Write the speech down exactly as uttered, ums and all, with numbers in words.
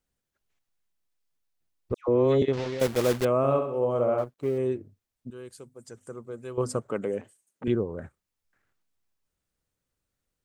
तो ये हो गया गलत जवाब, और आपके जो एक सौ पचहत्तर रुपये थे वो सब कट गए, जीरो हो गए।